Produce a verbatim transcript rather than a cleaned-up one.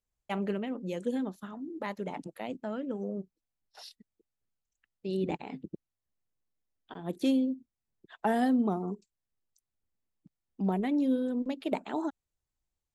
trăm ki lô mét một giờ, cứ thế mà phóng. Ba tôi đạp một cái tới luôn. Đi đã. Ờ chứ Ê, mà mà nó như mấy cái đảo